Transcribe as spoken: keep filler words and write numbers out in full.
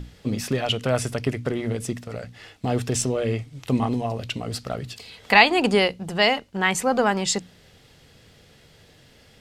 myslia, že to je asi taký tých prvých vecí, ktoré majú v tej svojej, v tom manuále, čo majú spraviť. V krajine, kde dve najsledovanejšie